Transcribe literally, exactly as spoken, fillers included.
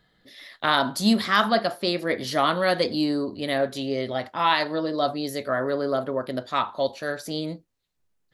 Um, do you have like a favorite genre that you, you know, do you like, oh, I really love music or I really love to work in the pop culture scene?